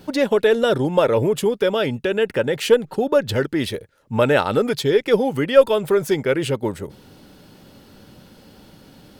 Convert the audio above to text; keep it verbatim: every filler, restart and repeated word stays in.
હું જે હોટલના રૂમમાં રહું છું તેમાં ઈન્ટરનેટ કનેક્શન ખૂબ જ ઝડપી છે. મને આનંદ છે કે હું વીડિયો કોન્ફરન્સિંગ કરી શકું છું.